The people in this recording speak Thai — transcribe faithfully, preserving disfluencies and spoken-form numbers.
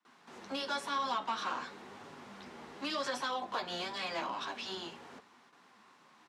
นี่ก็เศร้าแล้วปะคะไม่รู้จะเศร้ากว่านี้ยังไงแล้วอะค่ะพี่